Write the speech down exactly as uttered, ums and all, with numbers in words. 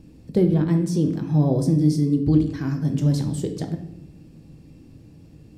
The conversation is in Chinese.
对比较安静，然后甚至是你不理他，他可能就会想要睡觉。